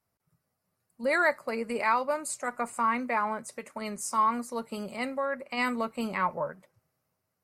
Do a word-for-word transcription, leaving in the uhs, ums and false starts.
Lyrically, the album struck a fine balance between songs looking inward and looking outward.